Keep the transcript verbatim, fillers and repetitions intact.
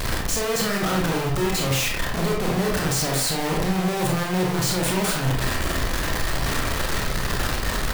Same-time Anglo British, a little Newcastle, so in the war of Newcastle,